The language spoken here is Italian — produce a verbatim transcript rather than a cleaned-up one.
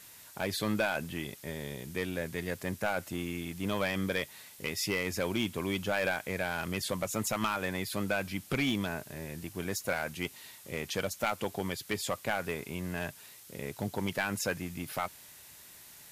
ai sondaggi eh, del, degli attentati di novembre eh, si è esaurito. Lui già era, era messo abbastanza male nei sondaggi prima eh, di quelle stragi, eh, c'era stato, come spesso accade, in eh, concomitanza di, di fatti